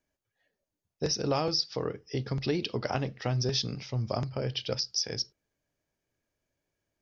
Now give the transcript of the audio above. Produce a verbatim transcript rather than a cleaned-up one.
This allows for a complete organic transition from vampire to justice.